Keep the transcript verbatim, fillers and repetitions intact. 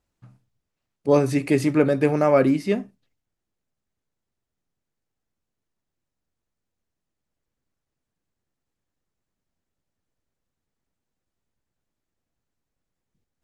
¿Vos decís que simplemente es una avaricia?